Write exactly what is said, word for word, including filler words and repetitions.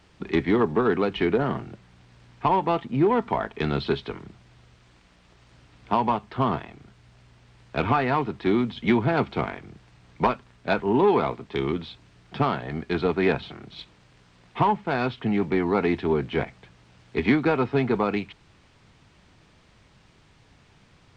if your bird lets you down? How about your part in the system? How about time? At high altitudes, you have time, but at low altitudes, time is of the essence. How fast can you be ready to eject? If you've got to think about each